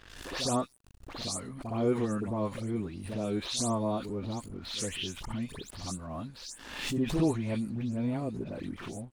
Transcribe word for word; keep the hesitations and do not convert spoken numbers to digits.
So, so over and above Uli, though starlight was up as fresh as paint at sunrise, you'd thought he hadn't been any other the day before.